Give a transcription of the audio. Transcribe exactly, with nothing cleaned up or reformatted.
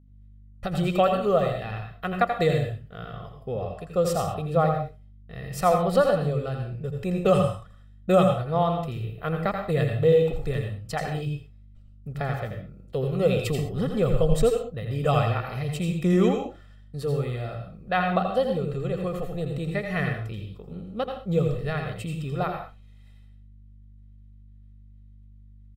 Thậm chí có những người là ăn cắp tiền uh, của cái cơ sở kinh doanh. Sau có rất là nhiều lần được tin tưởng, tưởng là ngon thì ăn cắp tiền, bê cục tiền chạy đi, và phải tốn người chủ rất nhiều công sức để đi đòi lại hay truy cứu, rồi uh, đang bận rất nhiều thứ để khôi phục niềm tin khách hàng thì cũng mất nhiều thời gian để truy cứu lại.